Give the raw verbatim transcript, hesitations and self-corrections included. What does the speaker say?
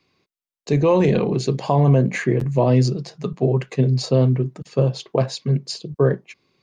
DeGolyer was a parliamentary advisor to the board concerned with the first Westminster Bridge.